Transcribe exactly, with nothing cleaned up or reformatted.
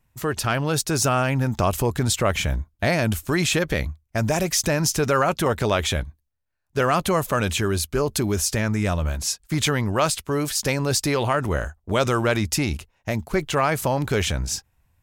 For timeless design and thoughtful construction, and free shipping, and that extends to their outdoor collection. Their outdoor furniture is built to withstand the elements, featuring rust-proof stainless steel hardware, weather-ready teak, and quick-dry foam cushions.